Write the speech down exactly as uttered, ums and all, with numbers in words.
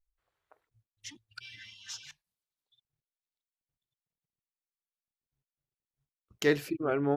Quel film allemand?